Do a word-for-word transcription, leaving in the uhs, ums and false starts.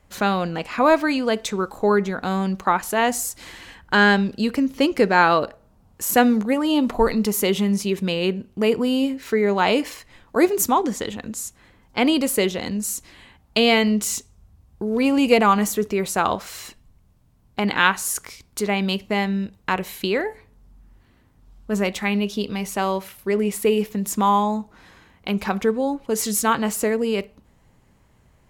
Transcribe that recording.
phone, like however you like to record your own process, um, you can think about some really important decisions you've made lately for your life, or even small decisions, any decisions, and really get honest with yourself and ask, did I make them out of fear? Was I trying to keep myself really safe and small and comfortable? Which is not necessarily a